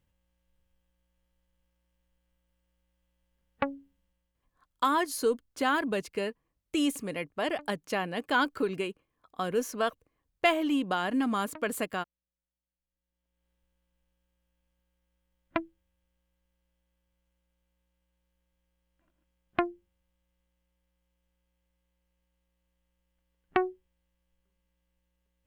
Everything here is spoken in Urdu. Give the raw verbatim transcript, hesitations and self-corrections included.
آج صبح چار بج کر تیس منٹ پر اچانک آنکھ کھل گئی اور اس وقت پہلی بار نماز پڑھ سکا۔